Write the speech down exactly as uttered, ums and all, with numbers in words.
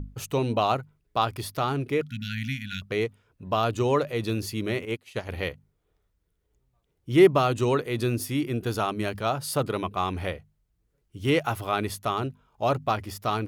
स्टोनबार पाकिस्तान के कबायली इलाक़े बाजोड़ एजेंसी में एक शहर है। ये बाजोड़ एजेंसी इंतज़ामिया का सदर मक़ाम है। ये अफ़ग़ानिस्तान और पाकिस्तान